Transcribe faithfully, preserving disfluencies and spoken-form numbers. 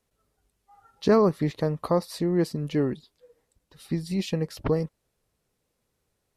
Jellyfish can cause serious injuries, the physician explained.